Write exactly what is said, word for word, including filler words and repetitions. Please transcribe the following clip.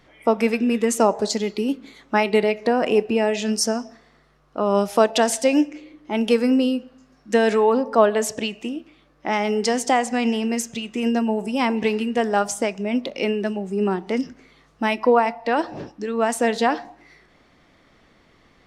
for giving me this opportunity, my director, A P Arjun sir, uh, for trusting and giving me the role called as Preeti. And just as my name is Preeti in the movie, I'm bringing the love segment in the movie Martin. My co-actor, Dhruva Sarja.